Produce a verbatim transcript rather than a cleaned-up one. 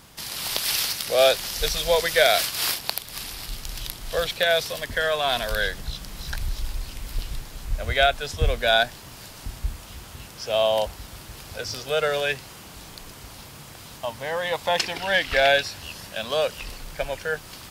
But this is what we got. First cast on the Carolina rigs. And we got this little guy. So this is literally a very effective rig, guys. And look, come up here.